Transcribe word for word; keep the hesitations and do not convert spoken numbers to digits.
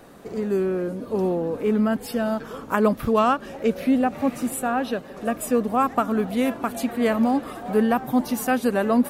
Et le, au, et le maintien à l'emploi, et puis l'apprentissage, l'accès au droit par le biais particulièrement de l'apprentissage de la langue